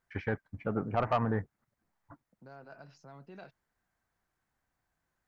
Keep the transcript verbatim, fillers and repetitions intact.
شاشات، مش قادر، مش عارف اعمل ايه. لا لا، الف سلامه، ما تقلقش.